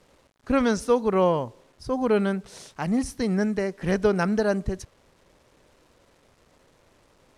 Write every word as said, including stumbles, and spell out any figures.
그러면 속으로 속으로는 아닐 수도 있는데 그래도 남들한테